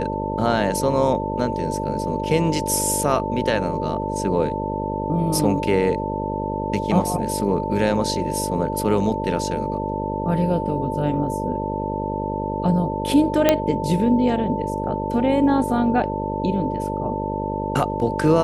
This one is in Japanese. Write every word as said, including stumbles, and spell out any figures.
はい、その、なんていうんですかね、その堅実さみたいなのがすごいうん。尊敬できますね。あ、すごい羨ましいです。その、それを持ってらっしゃるのが。ありがとうございます。あの、筋トレって自分でやるんですか？トレーナーさんがいるんですか？あ、僕は